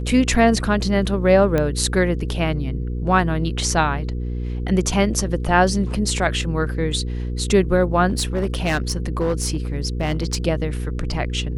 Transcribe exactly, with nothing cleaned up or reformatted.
Two transcontinental railroads skirted the canyon, one on each side, and the tents of a thousand construction workers stood where once were the camps of the gold seekers banded together for protection.